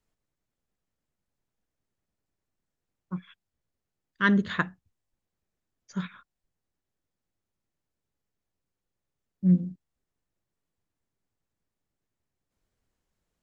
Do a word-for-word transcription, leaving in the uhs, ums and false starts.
صح. عندك حق. صح. مم.